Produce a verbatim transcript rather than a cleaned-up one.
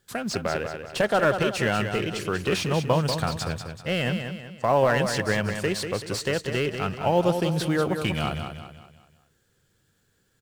friends about it. Check out our Patreon page for additional bonus content. And follow our Instagram and Facebook to stay up to date on all the things we are working on.